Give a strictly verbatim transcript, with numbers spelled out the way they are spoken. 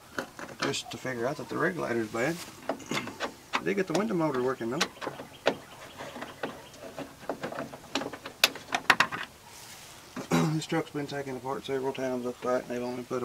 just to figure out that the regulator's bad. I did get the window motor working though. This truck's been taken apart several times up right, and they've only put